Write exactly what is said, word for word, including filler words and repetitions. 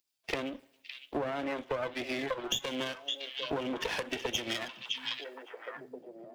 كان وأن ينفع به المستمع والمتحدث جميعا.